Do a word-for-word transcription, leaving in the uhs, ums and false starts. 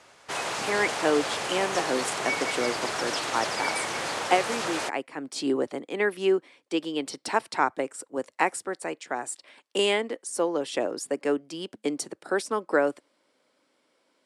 parent coach, and the host of the Joyful Courage podcast. Every week I come to you with an interview digging into tough topics with experts I trust and solo shows that go deep into the personal growth